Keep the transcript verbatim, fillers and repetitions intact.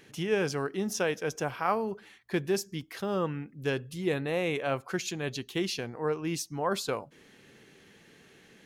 ideas or insights as to how could this become the D N A of Christian education, or at least more so?